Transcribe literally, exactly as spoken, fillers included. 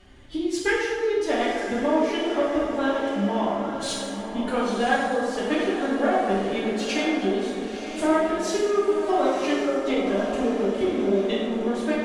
He specially attacked the motion of the planet Mars, because that was sufficiently rapid in its changes for a considerable collection of data to have accumulated with respect